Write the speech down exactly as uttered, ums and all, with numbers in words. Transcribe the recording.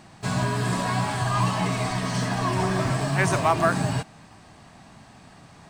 Here's a bumper.